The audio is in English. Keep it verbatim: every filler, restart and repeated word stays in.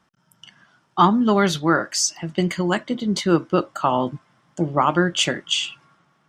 Omlor's works have been collected into a book called "The Robber Church".